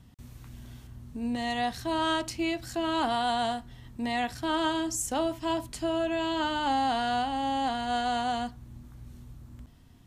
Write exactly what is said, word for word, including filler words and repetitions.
מרחה טיבך, מרחה סוף הפטורה.